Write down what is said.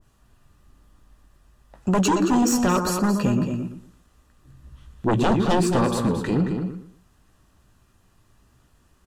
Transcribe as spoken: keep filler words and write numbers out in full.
Would you please stop smoking? Would you please stop smoking?